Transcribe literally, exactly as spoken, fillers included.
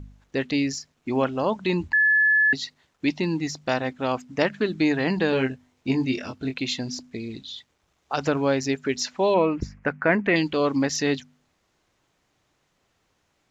That is, you are logged in page within this paragraph that will be rendered in the applications page. Otherwise, if it's false, the content or message